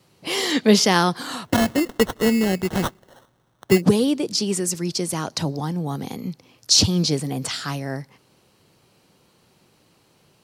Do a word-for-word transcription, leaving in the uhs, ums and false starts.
Michelle, because the way that Jesus reaches out to one woman changes an entire